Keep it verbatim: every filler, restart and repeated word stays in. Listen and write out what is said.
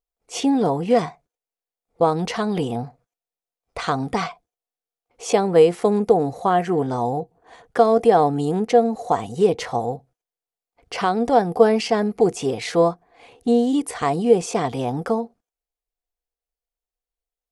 青楼怨，王昌龄。唐代。相为风动花入楼，高调明争缓夜愁。长断关山不解说，一一残月下帘钩。